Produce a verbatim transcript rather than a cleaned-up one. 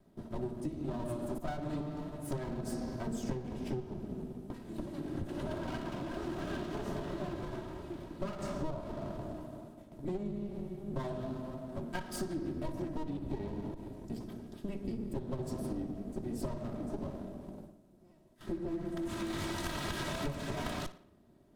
and with deep love for family, friends, and strangers' children. That's why me, Mum, and absolutely everybody here is completely delighted for you to be so happy tonight.